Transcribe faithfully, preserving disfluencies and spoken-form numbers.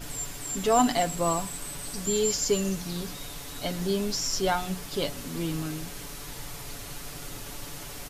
John Eber, Lee Seung-gi, and Lim Siang Keat Raymond.